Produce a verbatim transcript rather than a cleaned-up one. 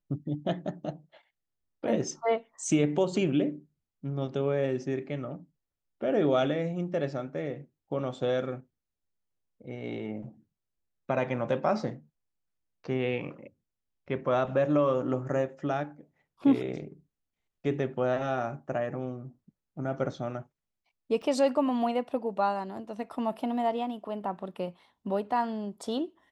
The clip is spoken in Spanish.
Pues, Eh, si es posible, no te voy a decir que no, pero igual es interesante conocer eh, para que no te pase, que, que puedas ver lo- los red flags que, que te pueda traer un, una persona. Y es que soy como muy despreocupada, ¿no? Entonces como es que no me daría ni cuenta porque voy tan chill